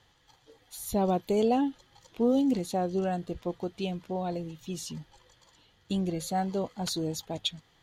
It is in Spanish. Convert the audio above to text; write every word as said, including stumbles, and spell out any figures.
Sabatella pudo ingresar durante poco tiempo al edificio, ingresando a su despacho.